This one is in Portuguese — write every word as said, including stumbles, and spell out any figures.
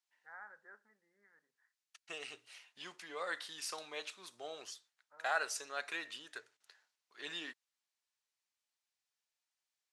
Cara, Deus me livre. E o pior é que são médicos bons. Ah. Cara, você não acredita. Ele...